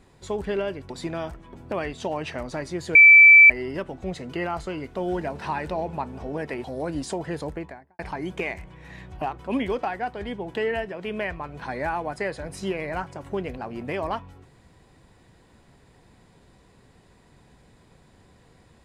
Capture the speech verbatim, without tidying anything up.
So OK 咧，亦先啦，因為再詳細少少係一部工程機啦，所以亦都有太多問號嘅地可以 showcase咗俾大家睇嘅。係啦，咁如果大家對呢部機咧有啲咩問題啊，或者係想知嘅嘢啦，就歡迎留言俾我啦。